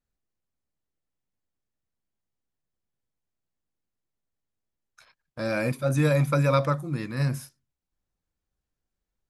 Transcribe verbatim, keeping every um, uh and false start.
É, a gente fazia, a gente fazia lá para comer, né?